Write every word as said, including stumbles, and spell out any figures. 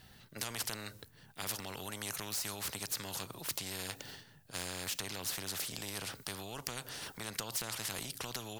Und habe mich dann einfach mal, ohne mir grosse Hoffnungen zu machen, auf die äh, Stelle als Philosophielehrer beworben. Bin dann tatsächlich auch eingeladen worden.